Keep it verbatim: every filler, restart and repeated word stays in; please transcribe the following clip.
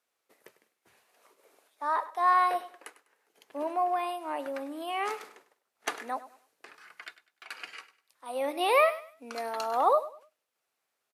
Shot guy? Boomerang, are you in here? Nope. Are you in here? No.